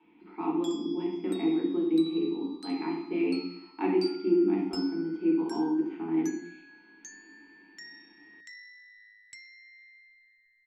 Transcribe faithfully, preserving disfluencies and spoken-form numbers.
problem whatsoever flipping tables. Like I say, I've excused myself from the table all the time.